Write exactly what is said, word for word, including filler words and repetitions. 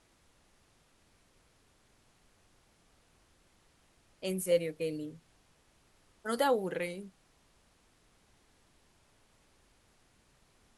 En serio, Kelly. ¿No te aburre?